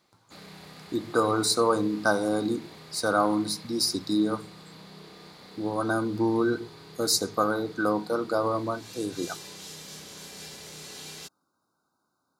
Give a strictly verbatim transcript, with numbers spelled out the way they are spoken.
It also entirely surrounds the city of Warrnambool, a separate local government area.